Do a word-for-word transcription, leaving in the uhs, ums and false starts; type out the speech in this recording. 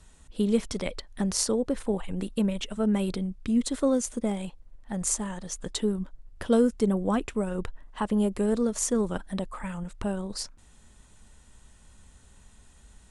He lifted it and saw before him the image of a maiden beautiful as the day and sad as the tomb, clothed in a white robe, having a girdle of silver and a crown of pearls.